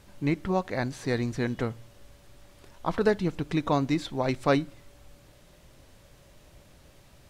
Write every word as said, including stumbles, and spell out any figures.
Network and Sharing Center. After that, you have to click on this Wi-Fi